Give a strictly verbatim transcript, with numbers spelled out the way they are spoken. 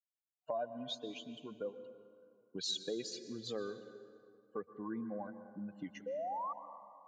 Five new stations were built, with space reserved for three more in the future.